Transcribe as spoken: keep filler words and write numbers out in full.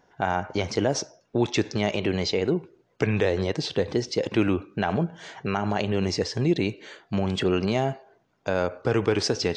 Uh, yang jelas wujudnya Indonesia itu, bendanya itu sudah ada sejak dulu. Namun nama Indonesia sendiri munculnya uh, baru-baru saja